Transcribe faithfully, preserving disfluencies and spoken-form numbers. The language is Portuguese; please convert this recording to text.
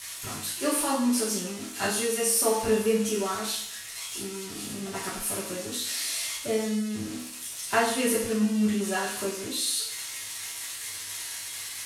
Pronto, eu falo muito sozinha, às vezes é só para ventilar, mandar cá para fora coisas. Um, às vezes é para memorizar coisas.